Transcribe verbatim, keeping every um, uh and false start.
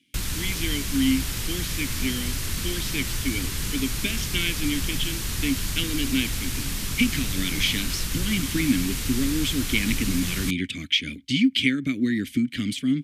three zero three, four six zero, four six two eight. For the best knives in your kitchen, think Element Knife Company. Hey Colorado chefs, Brian Freeman with Growers Organic and the Modern Eater Talk Show. Do you care about where your food comes from?